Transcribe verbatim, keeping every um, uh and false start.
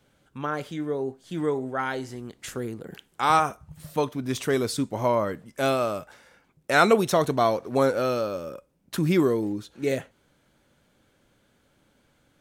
My Hero Hero Rising trailer. I fucked with this trailer super hard. Uh, and I know we talked about one, uh, Two Heroes. Yeah.